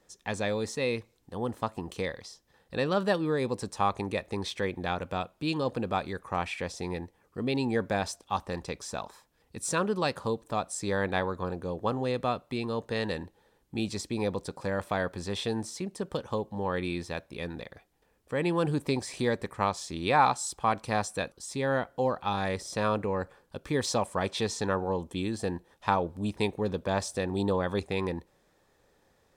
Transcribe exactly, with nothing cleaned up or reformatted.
As I always say, no one fucking cares. And I love that we were able to talk and get things straightened out about being open about your cross-dressing and remaining your best, authentic self. It sounded like Hope thought Sierra and I were going to go one way about being open, and me just being able to clarify our positions seemed to put Hope more at ease at the end there. For anyone who thinks here at the Cross-Yas podcast that Sierra or I sound or appear self-righteous in our worldviews and how we think we're the best and we know everything, and